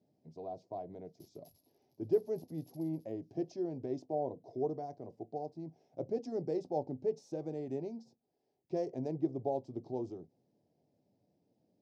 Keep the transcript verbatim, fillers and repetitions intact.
It's the last five minutes or so. The difference between a pitcher in baseball and a quarterback on a football team, a pitcher in baseball can pitch seven, eight innings, okay, and then give the ball to the closer